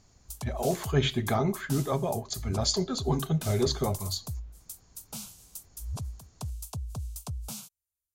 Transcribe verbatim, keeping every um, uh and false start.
Der aufrechte Gang führt aber auch zur Belastung des unteren Teils des Körpers.